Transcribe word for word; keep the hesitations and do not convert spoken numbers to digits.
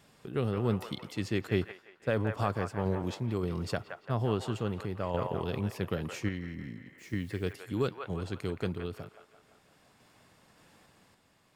有任何的问题，其实也可以在 Apple Podcast 帮我五星留言一下。那或者是说，你可以到我的 Instagram 去去这个提问，或者是给我更多的反馈。